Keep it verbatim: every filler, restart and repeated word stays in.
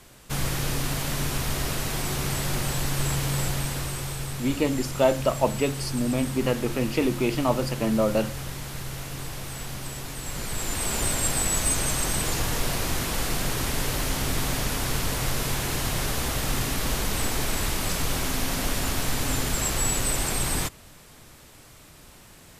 We can describe the object's movement with a differential equation of a second order.